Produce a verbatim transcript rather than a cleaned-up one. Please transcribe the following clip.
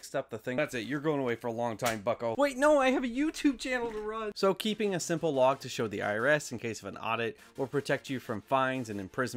up the thing. That's it. You're going away for a long time, bucko. Wait, no, I have a YouTube channel to run. So keeping a simple log to show the I R S in case of an audit will protect you from fines and imprisonment